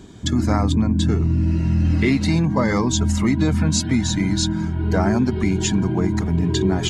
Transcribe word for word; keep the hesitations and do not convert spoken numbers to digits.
two thousand two. eighteen whales of three different species die on the beach in the wake of an international